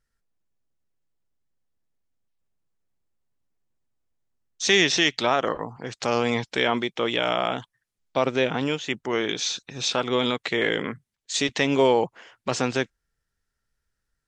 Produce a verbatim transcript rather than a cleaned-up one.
Sí, sí, claro. He estado en este ámbito ya un par de años y pues es algo en lo que sí tengo bastante